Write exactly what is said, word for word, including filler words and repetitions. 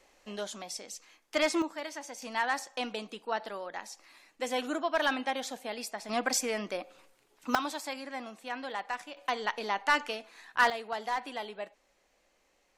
en dos meses. Tres mujeres asesinadas en veinticuatro horas. Desde el Grupo Parlamentario Socialista, señor presidente, vamos a seguir denunciando el ataque, el, el ataque a la igualdad y la libertad